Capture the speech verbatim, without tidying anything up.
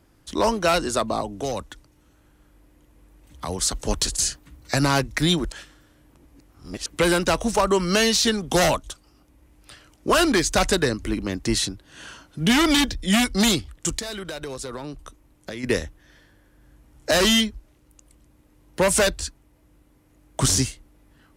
As long as it's about God, I will support it. And I agree with President Akufo-Addo mentioned God. When they started the implementation, do you need you me to tell you that there was a wrong ayi there? Ayi, Prophet Kusi,